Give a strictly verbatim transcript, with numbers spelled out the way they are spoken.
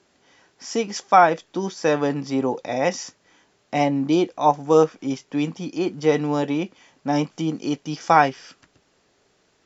six five two seven zero S and date of birth is twenty eight January nineteen eighty five